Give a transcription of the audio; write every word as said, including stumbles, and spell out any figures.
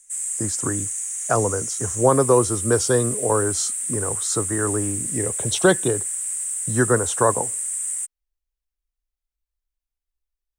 these three elements. If one of those is missing or is, you know, severely, you know, constricted, you're going to struggle.